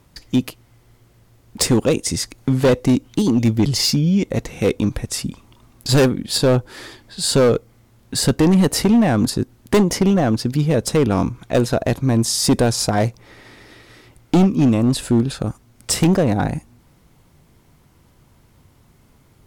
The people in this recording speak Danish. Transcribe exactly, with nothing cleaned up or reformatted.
ikke teoretisk, hvad det egentlig vil sige at have empati. Så, så, så, så denne her tilnærmelse, den tilnærmelse vi her taler om, altså at man sætter sig ind i en andens følelser, tænker jeg,